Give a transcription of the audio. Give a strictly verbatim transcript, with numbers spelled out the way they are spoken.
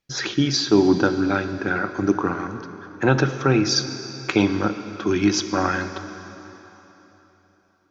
As he saw them lying there on the ground, another phrase came to his mind.